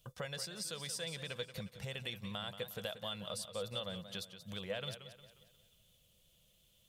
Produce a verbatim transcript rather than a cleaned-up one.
apprentices. So we're seeing a bit of a competitive market for that one, I suppose, not on just Willie Adams.